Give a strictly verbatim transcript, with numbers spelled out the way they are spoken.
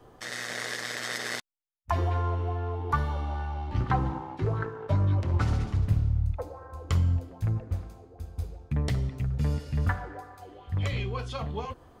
Hey, what's up? Well,